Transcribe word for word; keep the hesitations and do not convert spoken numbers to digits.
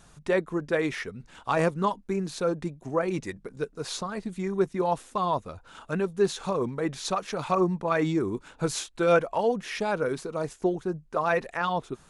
degradation, I have not been so degraded but that the sight of you with your father, and of this home made such a home by you, has stirred old shadows that I thought had died out of